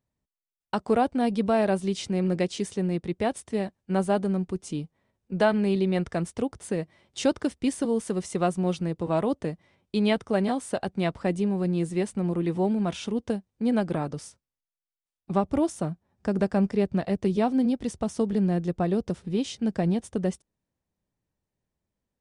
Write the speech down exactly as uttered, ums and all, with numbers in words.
Аккуратно огибая различные многочисленные препятствия на заданном пути, данный элемент конструкции четко вписывался во всевозможные повороты и не отклонялся от необходимого неизвестному рулевому маршрута ни на градус. Вопроса, когда конкретно эта явно не приспособленная для полетов вещь наконец-то достигла.